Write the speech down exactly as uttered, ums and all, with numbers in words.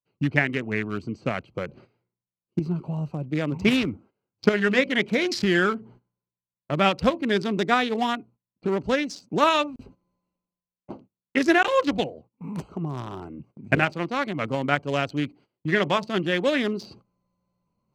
you can get waivers and such, but he's not qualified to be on the team. So you're making a case here about tokenism. The guy you want to replace Love isn't eligible. Come on. And that's what I'm talking about. Going back to last week, you're going to bust on Jay Williams.